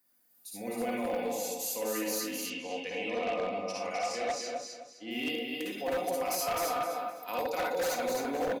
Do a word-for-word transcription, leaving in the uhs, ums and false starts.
Muy buenos stories y contenido, muchas gracias. Y podemos pasar a otra cosa, ¿no?